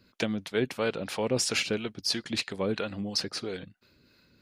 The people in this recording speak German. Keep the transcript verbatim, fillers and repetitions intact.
damit weltweit an vorderster Stelle bezüglich Gewalt an Homosexuellen.